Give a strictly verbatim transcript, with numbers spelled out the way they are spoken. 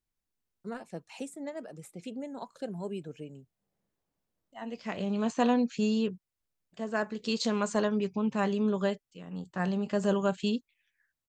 فاهمة؟ فبحيث ان انا ابقى بستفيد منه اكتر ما هو بيضرني. عندك حق، يعني مثلا في كذا ابلكيشن مثلا بيكون تعليم لغات، يعني تعلمي كذا لغة فيه،